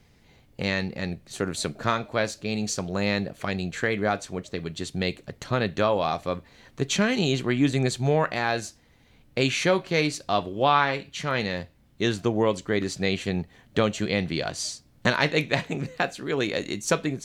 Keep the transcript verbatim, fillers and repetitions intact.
and and sort of some conquest, gaining some land, finding trade routes in which they would just make a ton of dough off of. The Chinese were using this more as a showcase of why China is the world's greatest nation. Don't you envy us? And I think that that's really, it's something that's